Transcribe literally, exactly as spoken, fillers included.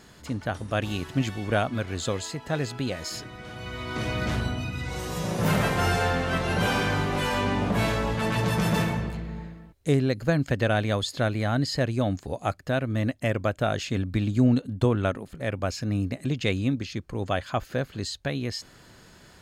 Tinta aħbarijiet miġbura mir-riżorsi tal-S B S. Il-Gvern Federali Awstraljan ser jonfoq aktar minn erbatax-il biljun dollaru fl-erba' snin li ġejjin biex jipprova jħaffef l-ispejjeż